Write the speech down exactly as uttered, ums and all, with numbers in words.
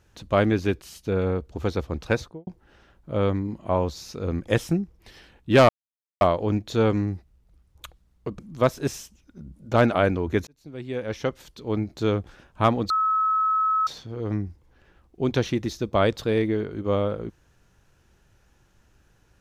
Bei mir sitzt äh, Professor von Tresco ähm, aus ähm, Essen. Ja, und ähm, was ist dein Eindruck? Jetzt sitzen wir hier erschöpft und äh, haben uns ähm, unterschiedlichste Beiträge über